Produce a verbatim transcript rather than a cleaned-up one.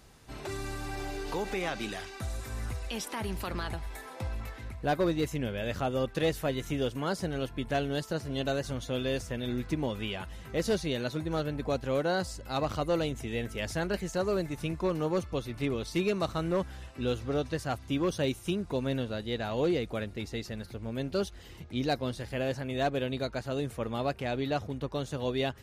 COPE Ávila. Estar informado. La covid diecinueve ha dejado tres fallecidos más en el Hospital Nuestra Señora de Sonsoles en el último día. Eso sí, en las últimas veinticuatro horas ha bajado la incidencia. Se han registrado veinticinco nuevos positivos. Siguen bajando los brotes activos. Hay cinco menos de ayer a hoy, hay cuarenta y seis en estos momentos. Y la consejera de Sanidad, Verónica Casado, informaba que Ávila, junto con Segovia,